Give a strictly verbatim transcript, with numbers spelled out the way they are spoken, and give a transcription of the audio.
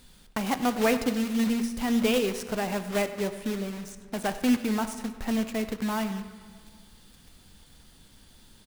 I had not waited even these ten days could I have read your feelings, as I think you must have penetrated mine.